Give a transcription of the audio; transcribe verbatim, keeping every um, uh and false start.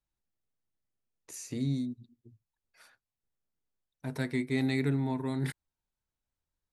Sí, hasta que quede negro el morrón.